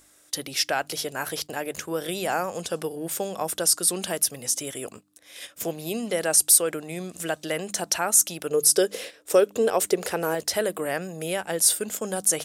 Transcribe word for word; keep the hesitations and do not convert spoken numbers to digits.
Die staatliche Nachrichtenagentur R I A unter Berufung auf das Gesundheitsministerium. Fomin, der das Pseudonym Wladlen Tatarski benutzte, folgten auf dem Kanal Telegram mehr als fünfhundertsechzig